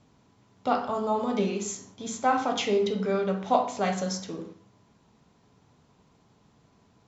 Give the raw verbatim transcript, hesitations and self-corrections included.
but on normal days the staff are trained to grill the pork slices too